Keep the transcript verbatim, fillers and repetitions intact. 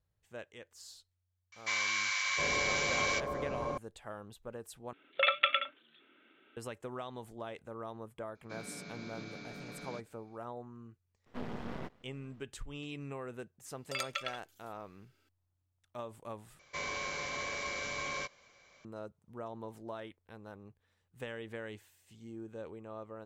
that it's, um, I forget all of the terms, but it's one, there's like the realm of light, the realm of darkness, and then I think it's called like the realm in between, or the, something like that, um, of, of the realm of light, and then very, very few that we know of are in